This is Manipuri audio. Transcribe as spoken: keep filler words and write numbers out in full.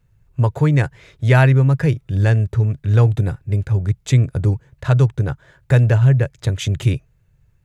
ꯃꯈꯣꯏꯅ ꯌꯥꯔꯤꯕꯃꯈꯩ ꯂꯟ-ꯊꯨꯝ ꯂꯧꯗꯨꯅ ꯅꯤꯡꯊꯧꯒꯤ ꯆꯤꯡ ꯑꯗꯨ ꯊꯥꯗꯣꯛꯇꯨꯅ ꯀꯟꯗꯍꯔꯗ ꯆꯪꯁꯤꯟꯈꯤ꯫